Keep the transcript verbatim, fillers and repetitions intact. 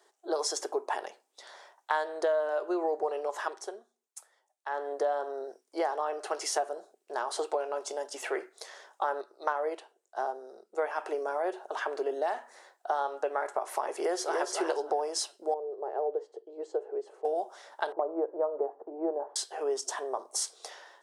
a little sister called Penny. And uh, we were all born in Northampton. And um, yeah, and I'm twenty-seven now, so I was born in nineteen ninety-three. I'm married, um, very happily married, alhamdulillah. Um, been married for about five years. I have two little boys. One, my eldest, Yusuf, who is four, and my youngest, Yunus, who is ten months.